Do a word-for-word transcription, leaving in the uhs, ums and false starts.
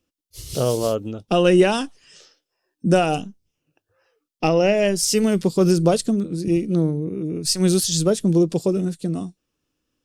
Та ладно. Але я, да. Але всі мої походи з батьком, ну, всі мої зустрічі з батьком були походами в кіно.